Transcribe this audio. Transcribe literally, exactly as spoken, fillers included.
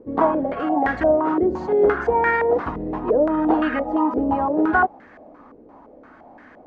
为了一秒钟的时间，用一个紧紧拥抱。